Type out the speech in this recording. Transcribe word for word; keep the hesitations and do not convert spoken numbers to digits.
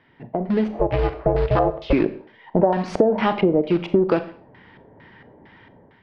And Miss helped you. And I'm so happy that you two got